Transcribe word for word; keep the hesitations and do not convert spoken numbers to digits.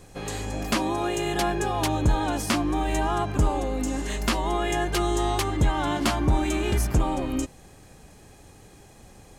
Твої рамена, сон моя броня, твоя долоня на моїй скроні.